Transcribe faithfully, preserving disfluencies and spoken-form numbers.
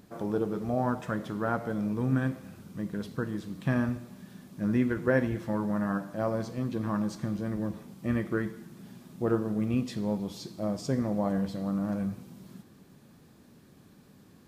A little bit more, try to wrap it and loom it, make it as pretty as we can, and leave it ready for when our L S engine harness comes in. We'll integrate whatever we need to, all those uh, signal wires and whatnot. And